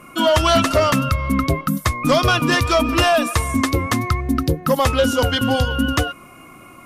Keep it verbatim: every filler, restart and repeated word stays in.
You are welcome. Come and take your place. Come and bless your people.